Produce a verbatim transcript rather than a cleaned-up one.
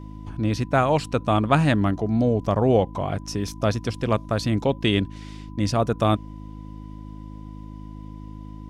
niin sitä ostetaan vähemmän kuin muuta ruokaa. Et siis, tai sitten jos tilattaisiin kotiin, niin saatetaan